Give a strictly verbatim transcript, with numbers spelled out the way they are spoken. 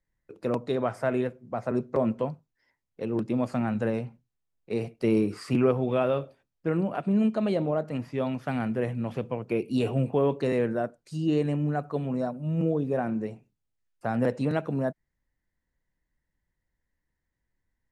creo que va a salir, va a salir pronto, el último San Andrés. Este, sí lo he jugado, pero nu- a mí nunca me llamó la atención San Andrés, no sé por qué. Y es un juego que de verdad tiene una comunidad muy grande. San Andrés tiene una comunidad